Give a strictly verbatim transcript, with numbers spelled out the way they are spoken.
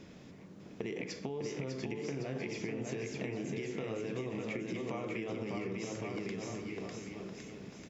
But it exposed her to different life experiences and it gave her a level of maturity far beyond her years.